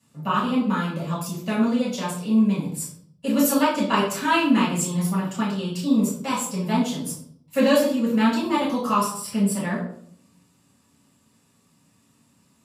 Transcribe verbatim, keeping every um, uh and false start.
body and mind that helps you thermally adjust in minutes. It was selected by Time magazine as one of twenty eighteen's best inventions. For those of you with mounting medical costs to consider,